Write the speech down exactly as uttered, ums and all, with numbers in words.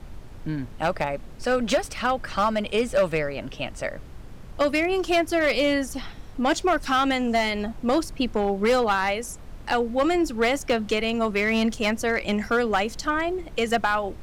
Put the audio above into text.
Mm, okay. So just how common is ovarian cancer? Ovarian cancer is much more common than most people realize. A woman's risk of getting ovarian cancer in her lifetime is about